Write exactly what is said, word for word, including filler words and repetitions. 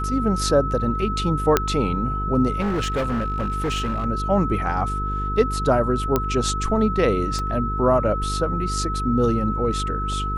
It's even said that in eighteen fourteen, when the English government went fishing on its own behalf, its divers worked just twenty days and brought up seventy-six million oysters.